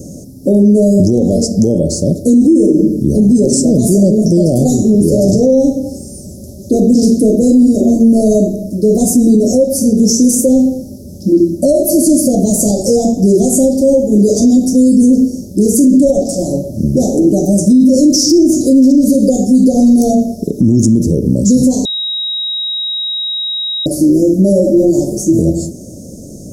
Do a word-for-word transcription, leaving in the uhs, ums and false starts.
En, Vår, vårvasser? En vår. Ja. En vår. Se on kyllä. Da bin ich da drin und da war sie meine ältesten Geschwister. Die älteste Schwester war halt die Wassertraub und die anderen zwei, die, die sind dort drauf. Ja, und da war sie wieder in Stuf in Huse, dass wir dann... Huse mithelfen mussten. Die ver... Nee, nee, nee, nee.